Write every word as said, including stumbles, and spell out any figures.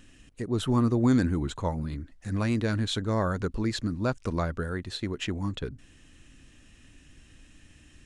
It was one of the women who was calling, and laying down his cigar, the policeman left the library to see what she wanted.